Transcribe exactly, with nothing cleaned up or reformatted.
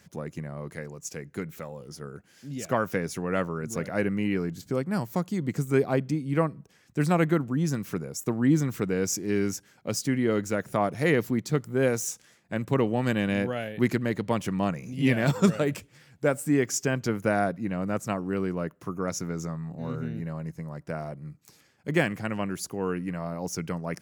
like, you know, okay, let's take Goodfellas or yeah. Scarface or whatever. It's right. like I'd immediately just be like, no, fuck you, because the idea you don't. There's not a good reason for this. The reason for this is a studio exec thought, hey, if we took this and put a woman in it, right. we could make a bunch of money. Yeah, you know, right. like that's the extent of that. You know, and that's not really like progressivism or mm-hmm. you know anything like that. And again, kind of underscore. You know, I also don't like